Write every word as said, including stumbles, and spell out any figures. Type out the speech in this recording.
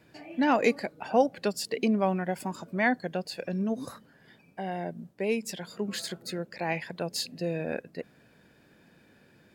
Nou, ik hoop dat de inwoner daarvan gaat merken dat we een nog uh, betere groenstructuur krijgen. Dat de, de